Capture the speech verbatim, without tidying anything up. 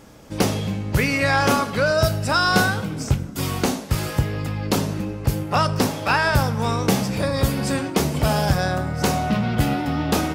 We had our good times, but the bad ones came too fast.